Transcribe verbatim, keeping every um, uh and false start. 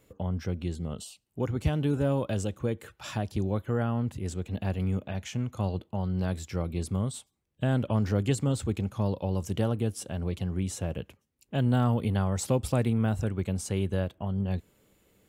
on Drogismos. What we can do though, as a quick hacky workaround, is we can add a new action called onNextDrogismos. And on Drogismos, we can call all of the delegates and we can reset it. And now in our slope sliding method, we can say that on next